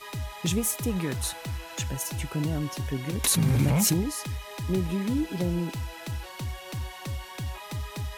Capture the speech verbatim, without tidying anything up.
Je vais citer Goethe. Je sais pas si tu connais un petit peu Goethe, mmh. Maximus, mais lui, il a une